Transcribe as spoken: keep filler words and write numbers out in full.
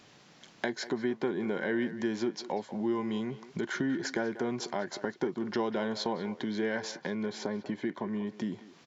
Excavated in the arid deserts of Wyoming, the tree skeletons are expected to draw dinosaur enthusiasts and the scientific community.